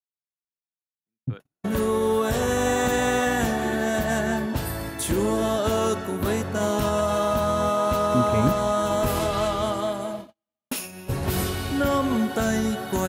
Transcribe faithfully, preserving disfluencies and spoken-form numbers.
Noel, Chúa ở cùng với ta. Okay. Nắm tay qua